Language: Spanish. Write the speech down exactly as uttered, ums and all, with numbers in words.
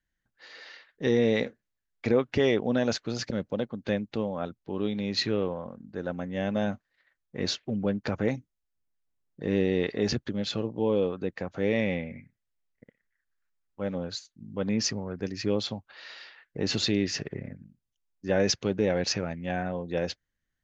Eh, Creo que una de las cosas que me pone contento al puro inicio de la mañana es un buen café. Eh, ese primer sorbo de café, bueno, es buenísimo, es delicioso. Eso sí, se- ya después de haberse bañado, ya después